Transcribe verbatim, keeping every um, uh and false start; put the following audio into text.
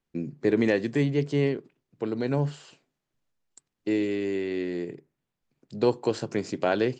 Pero mira, yo te diría que por lo menos eh, dos cosas principales